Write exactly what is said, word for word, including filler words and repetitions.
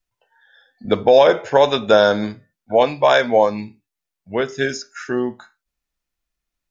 The boy prodded them one by one with his crook.